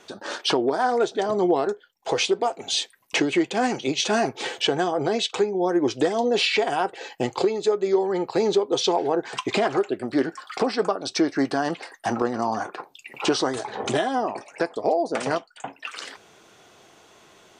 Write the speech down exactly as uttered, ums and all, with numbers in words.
So while it's down the water, push the buttons two or three times each time. So now a nice clean water goes down the shaft and cleans out the O-ring, cleans out the salt water. You can't hurt the computer. Push the buttons two or three times and bring it all out. Just like that. Now, pick the whole thing up.